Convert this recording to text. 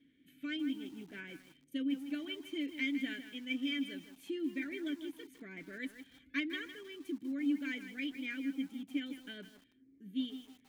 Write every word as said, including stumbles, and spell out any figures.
finding it, you guys. So it's going to end up in the hands of two very lucky subscribers. I'm not going to bore you guys right now with the details of the